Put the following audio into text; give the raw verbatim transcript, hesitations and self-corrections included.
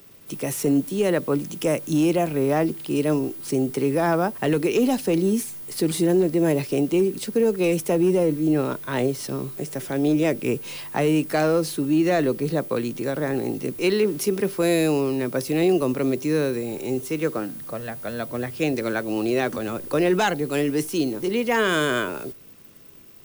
Sentía la política y era real, que era un, se entregaba a lo que era feliz solucionando el tema de la gente. Yo creo que esta vida él vino a, a eso, esta familia que ha dedicado su vida a lo que es la política realmente. Él siempre fue un apasionado y un comprometido de, en serio con, con, la, con, la, con la gente, con la comunidad, con, con el barrio, con el vecino. Él era